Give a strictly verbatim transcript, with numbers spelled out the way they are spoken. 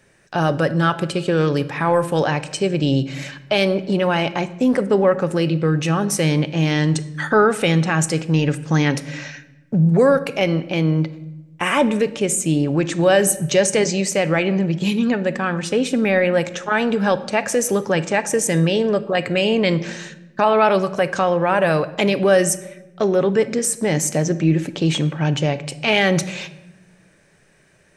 uh, but not particularly powerful activity. And, you know, I, I think of the work of Lady Bird Johnson and her fantastic native plant work and, and advocacy, which was, just as you said right in the beginning of the conversation, Mary, like trying to help Texas look like Texas and Maine look like Maine and Colorado look like Colorado. And it was a little bit dismissed as a beautification project. And